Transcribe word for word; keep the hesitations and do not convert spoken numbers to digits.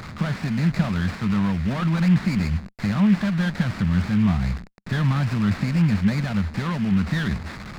Pressed in new colors for their award-winning seating, they always have their customers in mind. Their modular seating is made out of durable materials,